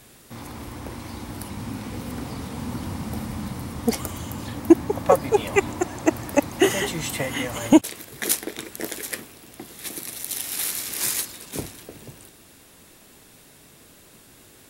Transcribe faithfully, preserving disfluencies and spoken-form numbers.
Puppy meal. Don't use treadmill.